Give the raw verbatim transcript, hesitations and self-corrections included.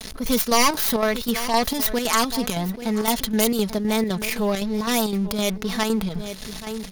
With his long sword he fought his way out again, and left many of the men of Troy lying dead behind him.